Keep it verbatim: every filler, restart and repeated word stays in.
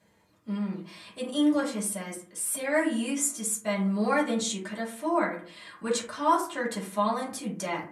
Mm. In English, it says, Sarah used to spend more than she could afford, which caused her to fall into debt.